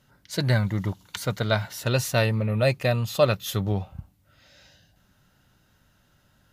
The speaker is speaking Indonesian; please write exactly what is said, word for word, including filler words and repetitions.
sedang duduk setelah selesai menunaikan sholat subuh.